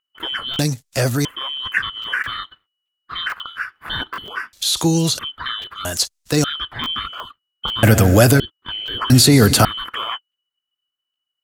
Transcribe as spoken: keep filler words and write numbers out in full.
every schools, they matter the weather, or time.